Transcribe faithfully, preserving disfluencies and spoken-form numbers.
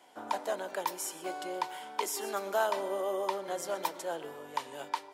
atana kanisi yete Yesu nangao nazwa natalo ya ya